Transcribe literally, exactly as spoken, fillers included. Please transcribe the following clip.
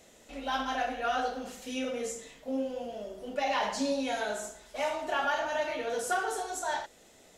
Lá maravilhosa, com filmes, com, com pegadinhas, é um trabalho maravilhoso. É só você não saber.